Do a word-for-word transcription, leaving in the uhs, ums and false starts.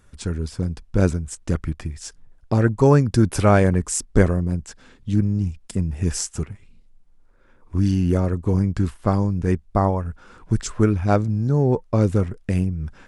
and peasants' deputies are going to try an experiment unique in history. We are going to found a power which will have no other aim